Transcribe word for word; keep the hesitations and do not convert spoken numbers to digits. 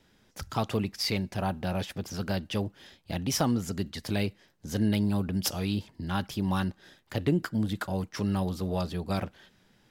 ካቶሊክ ሴንተር አዳራሽ በተዘጋጀው የአዲስ ዓመት ዝግጅት ላይ ዝነኛው ድምጻዊ ናቲማን ከድንቅ ሙዚቃዎቹና ውዝዋዜው ጋር